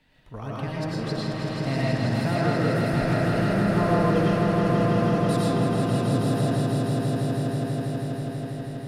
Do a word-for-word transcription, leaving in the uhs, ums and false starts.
broadcasters and founder of